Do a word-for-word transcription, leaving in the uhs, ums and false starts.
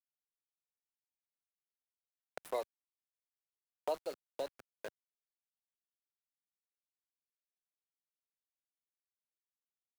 اتفضل اتفضل.